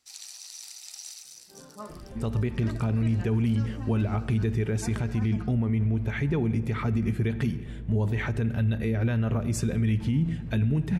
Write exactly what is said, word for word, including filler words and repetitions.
تطبيق القانون الدولي والعقيدة الراسخة للأمم المتحدة والاتحاد الإفريقي، موضحة أن إعلان الرئيس الأمريكي المنتهي